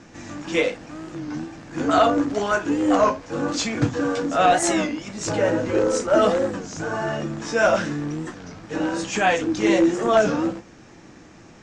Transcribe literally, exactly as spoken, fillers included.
Okay. Up one, up two. Uh, see, you just gotta do it slow. So, let's try it again. One.